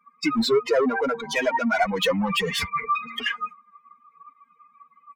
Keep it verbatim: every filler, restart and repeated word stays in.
siku zote au inakuwa inatokea labda mara moja moja hivi?